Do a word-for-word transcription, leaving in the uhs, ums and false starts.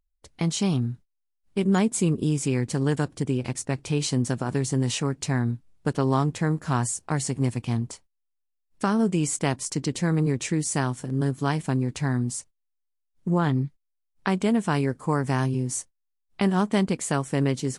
and shame. It might seem easier to live up to the expectations of others in the short term, but the long-term costs are significant. Follow these steps to determine your true self and live life on your terms. one. Identify your core values. An authentic self-image is